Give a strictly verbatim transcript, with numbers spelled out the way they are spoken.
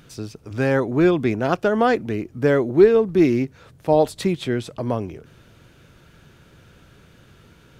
There will be, not there might be, there will be false teachers among you.